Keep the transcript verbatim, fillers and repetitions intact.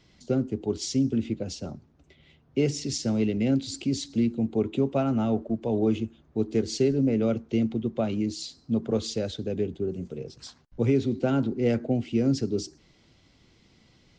por simplificação. Esses são elementos que explicam por que o Paraná ocupa hoje o terceiro melhor tempo do país no processo de abertura de empresas. O resultado é a confiança dos